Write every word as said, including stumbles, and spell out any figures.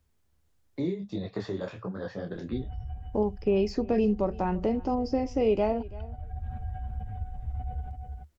y tienes que seguir las recomendaciones del guía. Ok, súper importante entonces seguir a-